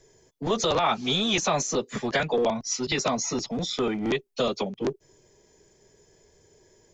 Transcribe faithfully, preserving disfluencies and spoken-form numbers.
乌泽那名义上是蒲甘国王，实际上是从属于的总督。